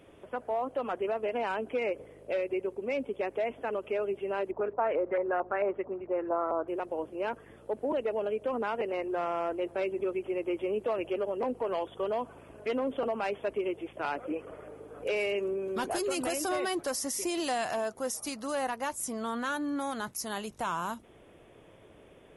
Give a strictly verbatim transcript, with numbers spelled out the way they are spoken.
passaporto, ma deve avere anche eh, dei documenti che attestano che è originario di quel pa- del paese, quindi della, della Bosnia, oppure devono ritornare nel, nel paese di origine dei genitori, che loro non conoscono e non sono mai stati registrati. E, ma quindi in questo momento, Cécile, eh, questi due ragazzi non hanno nazionalità?